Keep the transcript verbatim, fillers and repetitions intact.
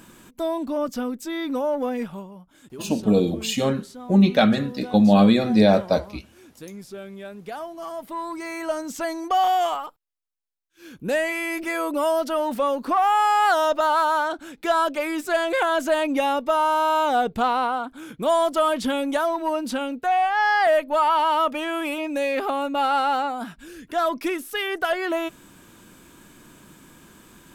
Su producción únicamente como avión de ataque.